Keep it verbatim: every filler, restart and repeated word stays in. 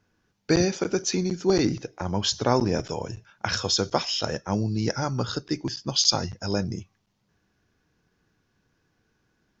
Beth oeddet ti'n ei ddweud am Awstralia ddoe achos efallai awn ni am ychydig wythnosau eleni?